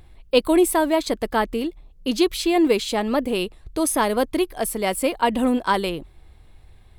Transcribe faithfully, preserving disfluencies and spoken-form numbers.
एकोणिसाव्या शतकातील इजिप्शियन वेश्यांमध्ये तो सार्वत्रिक असल्याचे आढळून आले.